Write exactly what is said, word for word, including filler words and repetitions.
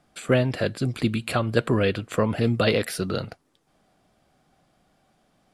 The friend had simply become separated from him by accident.